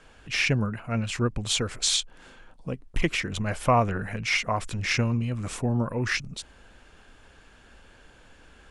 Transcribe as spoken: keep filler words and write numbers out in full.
It shimmered on its rippled surface, like pictures my father had sh- often shown me of the former oceans.